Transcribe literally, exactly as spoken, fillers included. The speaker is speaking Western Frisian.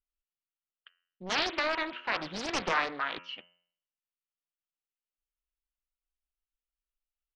Meebôden foar de hiele dei meitsje.